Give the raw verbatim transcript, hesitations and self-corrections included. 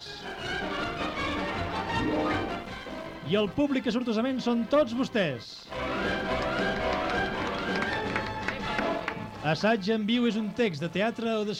I el públic que sortosament són tots vostès. Assaig en viu és un text de teatre o de